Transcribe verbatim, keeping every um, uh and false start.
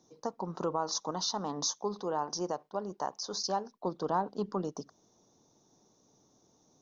comprovar els coneixements culturals i d'actualitat social, cultural i política.